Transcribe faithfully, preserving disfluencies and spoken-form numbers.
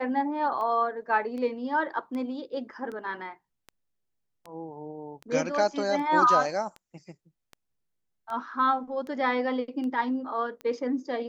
करना है और गाड़ी लेनी है और अपने लिए एक घर बनाना है। ओह, ये घर दो का तो चीजें यार हैं। हो और जाएगा। हाँ, हो तो जाएगा लेकिन टाइम और पेशेंस चाहिए